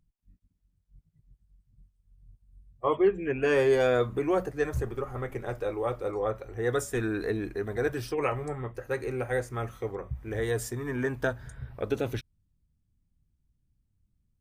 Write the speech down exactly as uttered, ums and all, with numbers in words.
اه باذن الله، هي بالوقت هتلاقي نفسك بتروح اماكن اتقل واتقل واتقل. هي بس ال- ال- مجالات الشغل عموما ما بتحتاج الا حاجه اسمها الخبره، اللي هي السنين اللي انت قضيتها في